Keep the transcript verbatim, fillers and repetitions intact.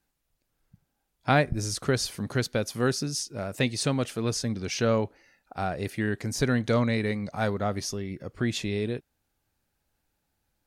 Hi, this is Chris from Chris Betts Versus. Uh, thank you so much for listening to the show. Uh, if you're considering donating, I would obviously appreciate it.